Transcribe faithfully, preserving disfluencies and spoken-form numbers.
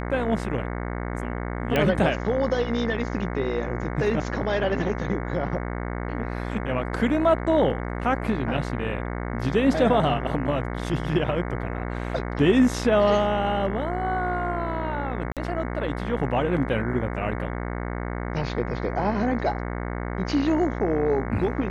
対面白い。そのやりたい。壮大になりすぎて絶対に捕まえられないというかいやまあ車とタクシーなしで、自転車は、はいはい、まあギリギリアウトかな。電車はまあ電車乗ったら位置情報バレるみたいなルールだったらありかも。確かに確かに。ああなんか位置情報をごふん